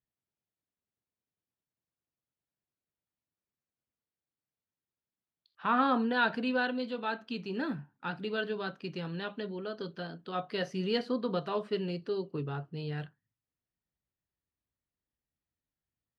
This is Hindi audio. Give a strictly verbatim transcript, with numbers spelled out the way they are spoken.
हाँ, हाँ, हमने आखिरी बार में जो बात की थी ना, आखिरी बार जो बात की थी हमने, आपने बोला तो था, तो आप क्या सीरियस हो तो बताओ फिर, नहीं तो कोई बात नहीं यार।